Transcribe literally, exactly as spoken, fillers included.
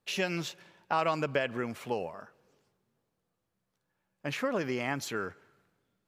out on the bedroom floor? And surely the answer